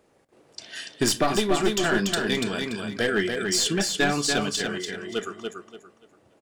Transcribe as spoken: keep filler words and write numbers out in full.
His body was returned to England and buried in Smithdown Cemetery in Liverpool.